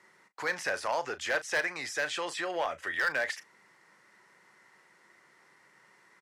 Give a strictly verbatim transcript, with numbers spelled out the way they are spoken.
Quince has all the jet-setting essentials you'll want for your next